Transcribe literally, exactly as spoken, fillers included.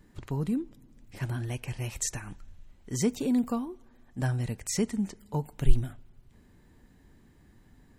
Op het podium? Ga dan lekker recht staan. Zit je in een kou? Dan werkt zittend ook prima.